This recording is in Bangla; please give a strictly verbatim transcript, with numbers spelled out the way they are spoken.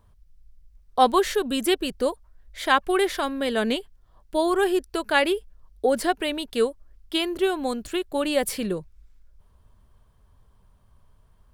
অবশ্য বিজেপি তো সাপুড়ে সম্মেলনে পৌরোহিত্যকারী ওঝাপ্রেমীকেও কেন্দ্রীয় মন্ত্রী করিয়াছিল